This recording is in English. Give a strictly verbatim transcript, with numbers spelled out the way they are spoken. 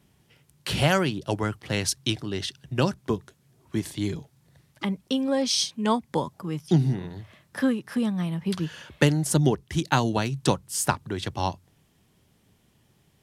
Carry a workplace English notebook with you An English notebook with you คือคือยังไงนะพี่บิ๊กเป็นสมุดที่เอาไว้จดศัพท์โดยเฉพาะ